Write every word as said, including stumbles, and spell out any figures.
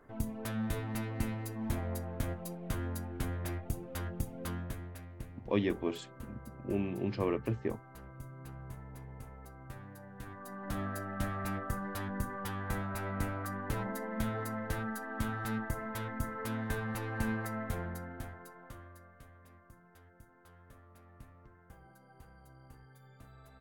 Oye, pues un, un sobreprecio.